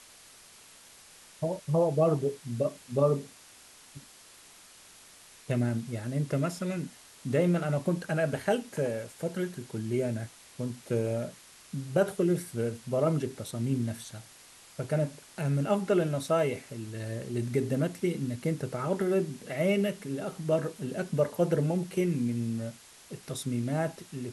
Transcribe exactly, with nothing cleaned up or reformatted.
هو هو برضه برضه تمام. يعني انت مثلا دايما، انا كنت انا دخلت آه، فتره الكليه، انا كنت آه، بدخل في في برامج التصاميم نفسها. فكانت من افضل النصائح اللي اللي اتقدمت لي انك انت تعرض عينك لاكبر لاكبر قدر ممكن من التصميمات اللي